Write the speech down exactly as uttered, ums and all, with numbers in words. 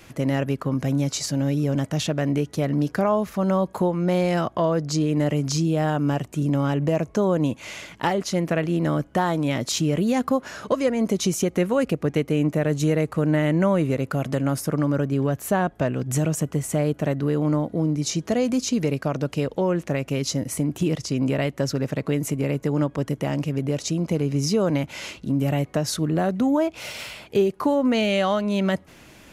A tenervi compagnia ci sono io, Natascia Bandecchi al microfono, con me oggi in regia Martino Albertoni, al centralino Tania Ciriaco. Ovviamente ci siete voi che potete interagire con noi, vi ricordo il nostro numero di WhatsApp, lo zero sette sei tre due uno undici tredici. Vi ricordo che oltre che sentirci in diretta sulle frequenze di Rete uno potete anche vederci in televisione in diretta sulla due, e come ogni mattina